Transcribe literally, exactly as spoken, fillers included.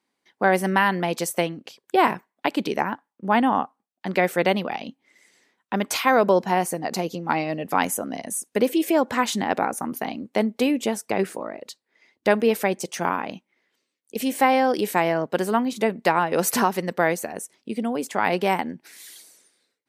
Whereas a man may just think, yeah, I could do that. Why not? And go for it anyway. I'm a terrible person at taking my own advice on this, but if you feel passionate about something, then do just go for it. Don't be afraid to try. If you fail, you fail, but as long as you don't die or starve in the process, you can always try again.